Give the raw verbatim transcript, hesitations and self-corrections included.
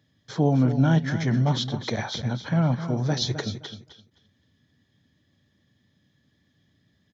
form of nitrogen mustard gas and a powerful vesicant.